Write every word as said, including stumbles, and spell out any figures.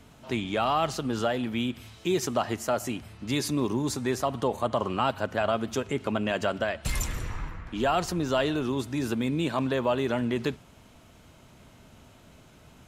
ਤੇ ਯਾਰਸ ਮਿਜ਼ਾਈਲ ਵੀ ਇਸ ਦਾ ਹਿੱਸਾ ਸੀ, ਜਿਸ ਨੂੰ ਰੂਸ ਦੇ ਸਭ ਤੋਂ ਖਤਰਨਾਕ ਹਥਿਆਰਾਂ ਵਿੱਚੋਂ ਇੱਕ ਮੰਨਿਆ ਜਾਂਦਾ ਹੈ। ਯਾਰਸ ਮਿਜ਼ਾਈਲ ਰੂਸ ਦੀ ਜ਼ਮੀਨੀ ਹਮਲੇ ਵਾਲੀ ਰਣਨੀਤਿਕ